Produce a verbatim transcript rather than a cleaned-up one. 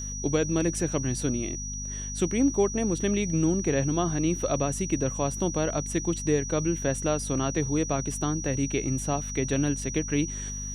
उबैद मलिक से खबरें सुनिए। सुप्रीम कोर्ट ने मुस्लिम लीग नून के रहनुमा हनीफ अब्बासी की दरख्वास्तों पर अब से कुछ देर कबल फैसला सुनाते हुए पाकिस्तान तहरीक इंसाफ के जनरल सेक्रेटरी